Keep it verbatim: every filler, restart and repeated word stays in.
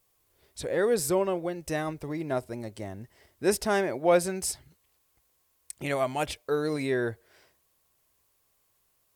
So Arizona went down three nothing again. This time it wasn't, you know, a much earlier